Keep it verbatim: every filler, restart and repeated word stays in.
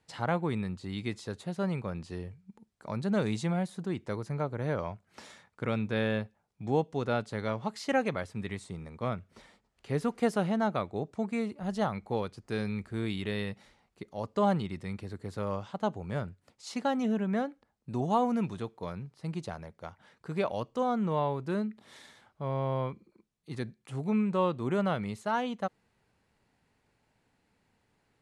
잘하고 있는지, 이게 진짜 최선인 건지 언제나 의심할 수도 있다고 생각을 해요. 그런데 무엇보다 제가 확실하게 말씀드릴 수 있는 건 계속해서 해나가고 포기하지 않고 어쨌든 그 일에 어떠한 일이든 계속해서 하다 보면 시간이 흐르면 노하우는 무조건 생기지 않을까. 그게 어떠한 노하우든 어 이제 조금 더 노련함이 쌓이다